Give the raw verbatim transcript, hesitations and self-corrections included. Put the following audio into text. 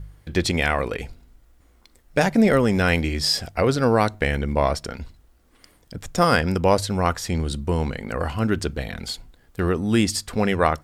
Ditching Hourly. Back in the early nineties, I was in a rock band in Boston. At the time, the Boston rock scene was booming. There were hundreds of bands. There were at least twenty rock